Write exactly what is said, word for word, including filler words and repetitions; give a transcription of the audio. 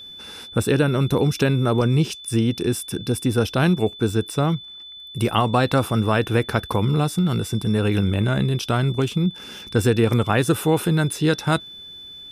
Was er dann unter Umständen aber nicht sieht, ist, dass dieser Steinbruchbesitzer die Arbeiter von weit weg hat kommen lassen, und es sind in der Regel Männer in den Steinbrüchen, dass er deren Reise vorfinanziert hat,